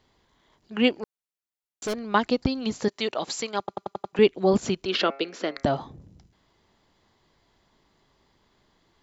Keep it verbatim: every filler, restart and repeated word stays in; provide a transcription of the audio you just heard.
Great Marketing Institute of Singapore Great World City Shopping Centre